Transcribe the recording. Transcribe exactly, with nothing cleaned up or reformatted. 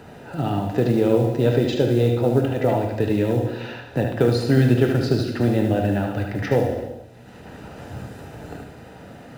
uh, video, the F H W A culvert hydraulic video, that goes through the differences between inlet and outlet control.